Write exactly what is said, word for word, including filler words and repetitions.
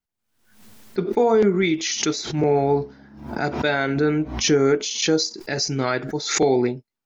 The boy reached a small, abandoned church just as night was falling.